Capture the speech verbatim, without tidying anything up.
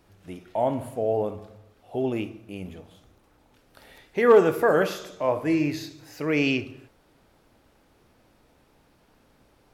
the unfallen holy angels. Here are the first of these three